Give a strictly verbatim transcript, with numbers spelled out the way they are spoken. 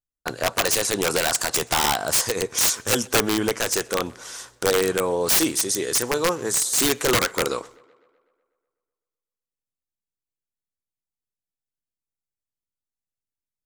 aparece el señor de las cachetadas, el temible cachetón. Pero sí, sí, sí, ese juego es, sí que lo recuerdo.